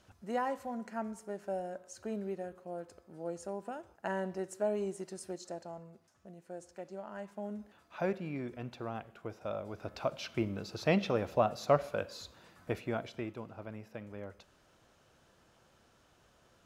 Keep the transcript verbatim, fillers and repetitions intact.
The iPhone comes with a screen reader called VoiceOver, and it's very easy to switch that on when you first get your iPhone. How do you interact with a, with a touch screen that's essentially a flat surface if you actually don't have anything there to